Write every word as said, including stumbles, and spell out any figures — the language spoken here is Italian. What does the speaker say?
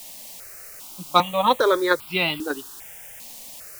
abbandonata la mia azienda di